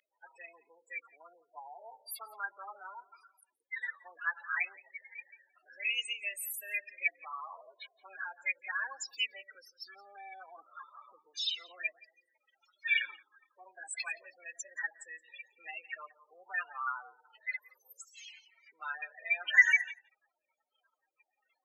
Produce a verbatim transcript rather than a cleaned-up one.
阿正我最可能講，信咪講啦，同阿仔 riesige Stücke gebaut und hatte ganz viele Kostüme und auch Schuhe. Und das kleine Mädchen hatte Make-up überall, weil er